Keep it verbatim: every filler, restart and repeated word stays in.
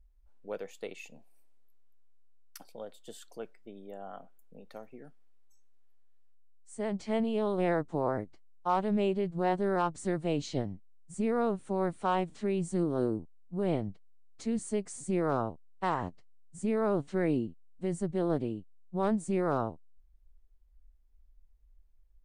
weather station. So let's just click the uh, M E T A R here. Centennial Airport, automated weather observation, zero four five three Zulu, wind, two six zero, at, zero three, visibility, one zero.